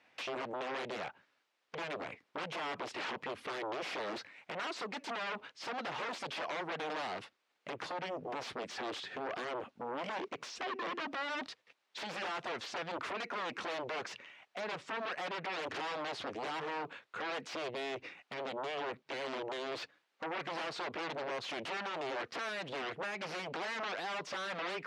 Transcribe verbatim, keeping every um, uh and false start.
She had no idea. But anyway, my job is to help you find new shows and also get to know some of the hosts that you already love, including this week's host, who I'm really excited about. She's the author of seven critically acclaimed books and a former editor and columnist with Yahoo, Current T V, and the New York Daily News. Her work has also appeared in the Wall Street Journal, New York Times, New York Magazine, Glamour, Elle, Time, Marie